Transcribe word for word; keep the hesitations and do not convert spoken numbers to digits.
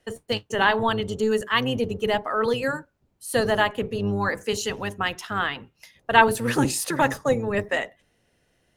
the things that I wanted to do is I needed to get up earlier so that I could be more efficient with my time. But I was really struggling with it.